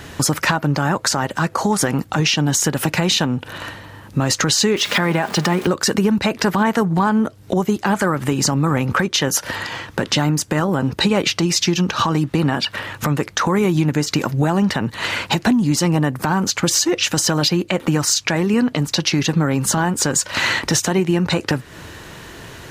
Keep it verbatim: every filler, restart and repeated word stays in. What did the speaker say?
of carbon dioxide are causing ocean acidification. Most research carried out to date looks at the impact of either one or the other of these on marine creatures. But James Bell and PhD student Holly Bennett from Victoria University of Wellington have been using an advanced research facility at the Australian Institute of Marine Sciences to study the impact of